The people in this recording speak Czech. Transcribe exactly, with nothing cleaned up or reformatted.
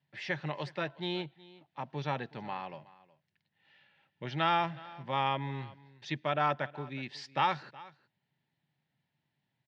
všechno ostatní a pořád je to málo. Možná vám připadá takový vztah